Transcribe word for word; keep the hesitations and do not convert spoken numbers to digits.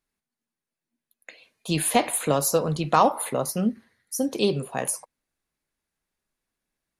Die Fettflosse und die Bauchflossen sind ebenfalls